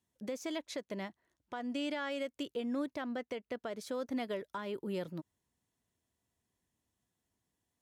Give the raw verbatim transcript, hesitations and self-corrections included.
ദശലക്ഷത്തിന് പന്തീരായിരത്തി എണ്ണൂറ്റമ്പത്തെട്ട് പരിശോധനകൾ ആയി ഉയർന്നു.